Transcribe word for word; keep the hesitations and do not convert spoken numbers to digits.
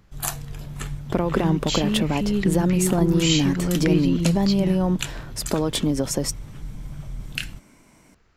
Program pokračovať zamyslením nad denným evanjeliom spoločne so sestrou